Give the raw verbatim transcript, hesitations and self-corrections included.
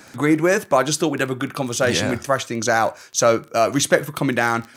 agreed with, but I just thought we'd have a good conversation. Yeah. We'd thrash things out. So uh, respect for coming down.